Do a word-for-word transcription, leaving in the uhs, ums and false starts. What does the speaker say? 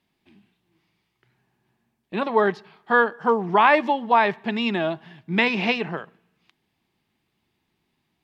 In other words, her, her rival wife, Peninnah, may hate her.